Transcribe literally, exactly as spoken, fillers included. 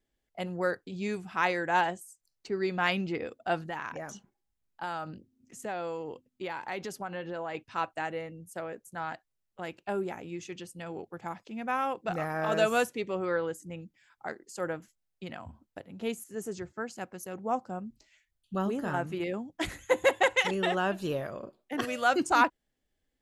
and we're, you've hired us to remind you of that. Yeah. Um, so yeah, I just wanted to like pop that in. So it's not like, oh yeah, you should just know what we're talking about. But yes. although most people who are listening are sort of, you know, but in case this is your first episode, welcome. Welcome. We love you. We love you. And we love talking